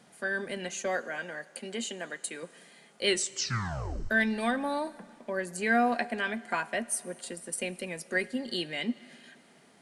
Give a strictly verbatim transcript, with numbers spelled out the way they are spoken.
firm in the short run, or condition number two, is to earn normal or zero economic profits, which is the same thing as breaking even,